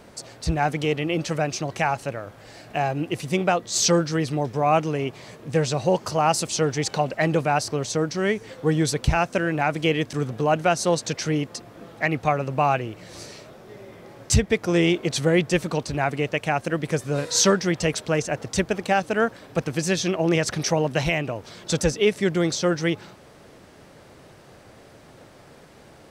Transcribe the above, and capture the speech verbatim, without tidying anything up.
to navigate an interventional catheter. Um, if you think about surgeries more broadly, there's a whole class of surgeries called endovascular surgery, where you use a catheter navigated through the blood vessels to treat any part of the body. Typically, it's very difficult to navigate that catheter because the surgery takes place at the tip of the catheter, but the physician only has control of the handle. So it's as if you're doing surgery